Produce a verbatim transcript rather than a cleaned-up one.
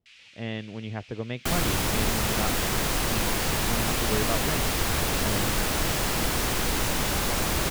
And when you have to go make money, and you're not, you don't have to worry about rent.